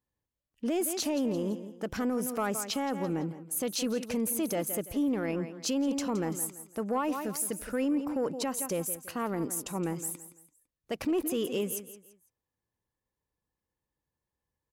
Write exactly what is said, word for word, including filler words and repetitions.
Liz Cheney, the panel's vice chairwoman, said she would consider subpoenaing Ginny Thomas, the wife of Supreme Court Justice Clarence Thomas. The committee is